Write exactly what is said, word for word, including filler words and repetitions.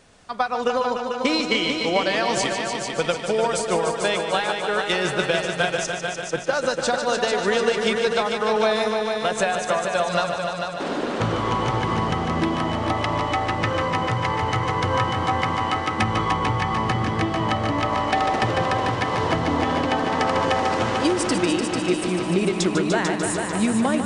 How about a little hee-hee for what ails you? For the forced or fake laughter is the best medicine. But does a chuckle a day really keep the doctor away? Let's ask our film number. If you needed to relax, you might